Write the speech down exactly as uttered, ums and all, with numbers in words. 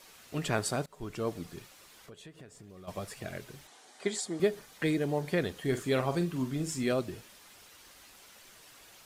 اون چند ساعت کجا بوده؟ با چه کسی ملاقات کرده؟ کریس میگه غیر ممکنه، توی فیرهاون دوربین زیاده.